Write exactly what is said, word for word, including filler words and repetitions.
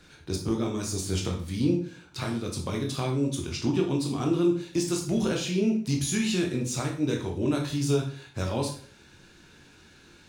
des Bürgermeisters der Stadt Wien Teile dazu beigetragen, zu der Studie. Und zum anderen ist das Buch erschienen, Die Psyche in Zeiten der Corona-Krise, heraus